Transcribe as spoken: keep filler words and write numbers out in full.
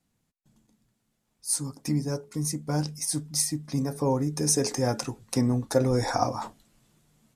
Su actividad principal y su disciplina favorita es el teatro, que nunca lo dejaba.